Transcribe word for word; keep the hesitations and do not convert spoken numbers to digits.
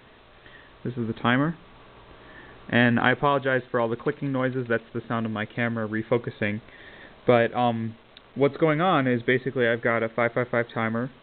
This is the timer. And I apologize for all the clicking noises. That's the sound of my camera refocusing. But um, what's going on is basically I've got a five five five timer